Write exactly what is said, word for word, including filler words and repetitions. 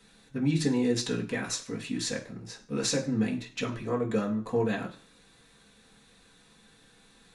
The mutineers stood aghast for a few seconds, but the second mate, jumping on a gun, called out,